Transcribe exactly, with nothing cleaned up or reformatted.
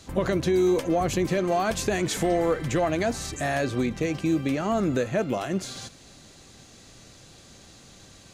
Welcome to Washington Watch. Thanks for joining us as we take you beyond the headlines